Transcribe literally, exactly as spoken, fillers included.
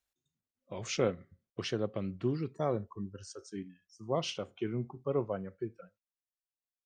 Owszem, posiada pan duży talent konwersacyjny, zwłaszcza w kierunku parowania pytań.